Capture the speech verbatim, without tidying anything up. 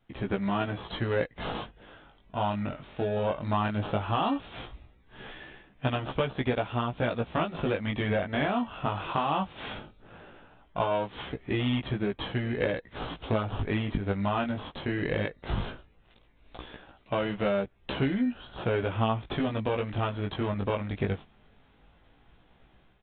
to the minus two x on four minus a half. And I'm supposed to get a half out the front, so let me do that now. A half of e to the two x plus e to the minus two x over two. So the half, two on the bottom times the two on the bottom to get a